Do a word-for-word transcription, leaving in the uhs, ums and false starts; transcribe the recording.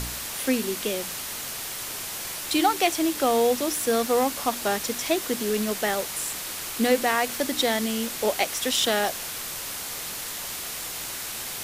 freely give. Do not get any gold or silver or copper to take with you in your belts, no bag for the journey or extra shirt